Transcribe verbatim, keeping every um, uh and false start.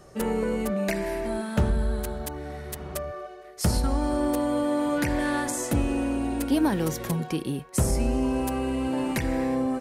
gemallos punkt de